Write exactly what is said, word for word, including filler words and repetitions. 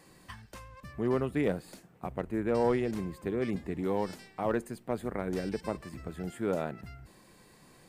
Muy buenos días. A partir de hoy, el Ministerio del Interior abre este espacio radial de participación ciudadana.